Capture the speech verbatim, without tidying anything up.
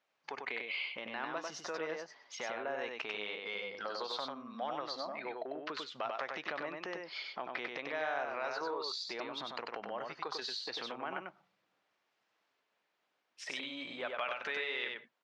Porque en ambas historias se habla de que eh, los dos son monos, ¿no? Y Goku pues va prácticamente, aunque tenga rasgos, digamos, antropomórficos, es, es un humano. Sí, y aparte,